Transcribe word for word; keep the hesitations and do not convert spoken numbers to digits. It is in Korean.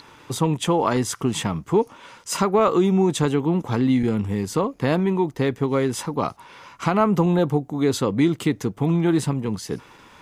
송초 아이스쿨 샴푸, 사과 의무자조금 관리위원회에서 대한민국 대표과일 사과, 하남 동네 복국에서 밀키트 복요리 삼 종 세트,